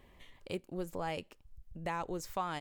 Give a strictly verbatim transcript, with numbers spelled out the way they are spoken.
It was like, that was fun.